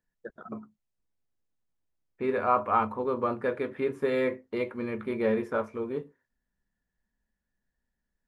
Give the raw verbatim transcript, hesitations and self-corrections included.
आप- फिर आप आंखों को बंद करके फिर से एक मिनट की गहरी सांस लोगे।